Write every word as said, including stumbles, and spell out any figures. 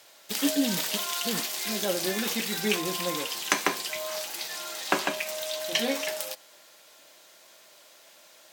Guarda, devono essere più belli questo negozio. Ok?